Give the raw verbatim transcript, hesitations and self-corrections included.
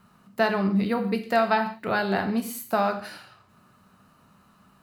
om hur jobbigt det har varit och alla misstag.